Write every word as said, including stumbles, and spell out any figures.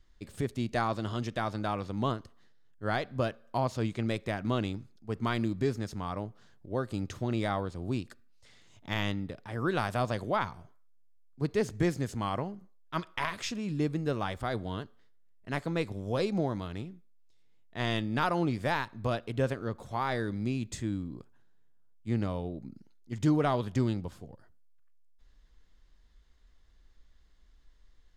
fifty thousand dollars, one hundred thousand dollars a month, right? But also you can make that money with my new business model, working twenty hours a week. And I realized, I was like, wow, with this business model, I'm actually living the life I want, and I can make way more money. And not only that, but it doesn't require me to, you know, do what I was doing before.